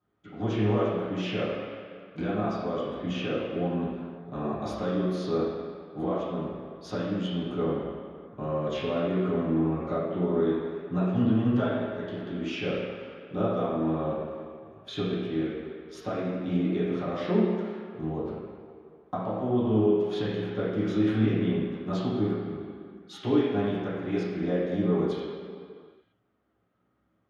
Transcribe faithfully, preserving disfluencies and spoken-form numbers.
В очень важных вещах, для нас важных вещах он, а, остается важным союзником, а, человеком, который на фундаментальных каких-то вещах, да, там, а, всё-таки стоит, и это хорошо. Вот. А по поводу вот всяких таких заявлений, насколько их стоит на них так резко реагировать